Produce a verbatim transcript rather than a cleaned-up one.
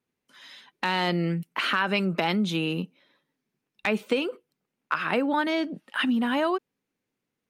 And having Benji, I think I wanted, I mean, I always